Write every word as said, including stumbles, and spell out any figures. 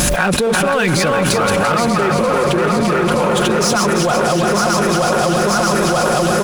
After flying some miles around, they brought to the southwest.